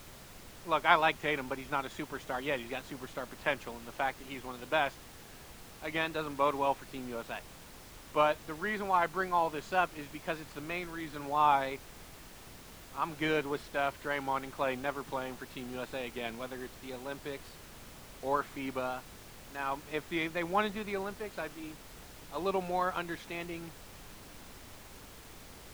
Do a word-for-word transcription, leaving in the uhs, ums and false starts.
look, I like Tatum, but he's not a superstar yet. He's got superstar potential, and the fact that he's one of the best, again, doesn't bode well for Team U S A. But the reason why I bring all this up is because it's the main reason why I'm good with Steph, Draymond, and Clay never playing for Team U S A again, whether it's the Olympics or FIBA. Now, if they, they want to do the Olympics, I'd be a little more understanding